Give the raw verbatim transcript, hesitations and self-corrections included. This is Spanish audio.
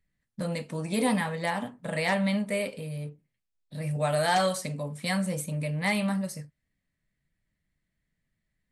donde pudieran hablar realmente eh, resguardados en confianza y sin que nadie más los